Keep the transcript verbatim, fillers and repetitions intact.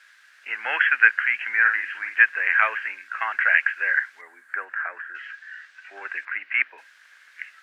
In most of the Cree communities, we did the housing contracts there, where we built houses for the Cree people.